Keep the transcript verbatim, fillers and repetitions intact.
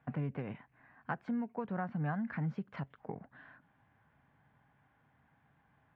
아들들, 아침 먹고 돌아서면 간식 찾고